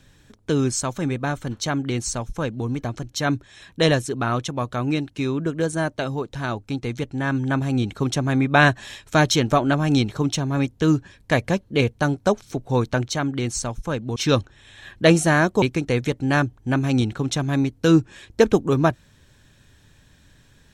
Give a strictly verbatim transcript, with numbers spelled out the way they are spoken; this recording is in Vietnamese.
từ sáu phẩy mười ba phần trăm đến sáu phẩy bốn mươi tám phần trăm. Đây là dự báo trong báo cáo nghiên cứu được đưa ra tại Hội thảo Kinh tế Việt Nam năm hai không hai ba và triển vọng năm hai không hai tư, cải cách để tăng tốc phục hồi tăng trăm đến sáu phẩy bốn trường. Đánh giá của kinh tế Việt Nam năm hai không hai tư tiếp tục đối mặt